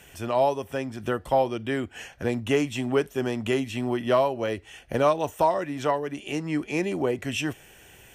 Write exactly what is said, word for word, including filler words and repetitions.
and all the things that they're called to do, and engaging with them, engaging with Yahweh. And all authority is already in you anyway, because you're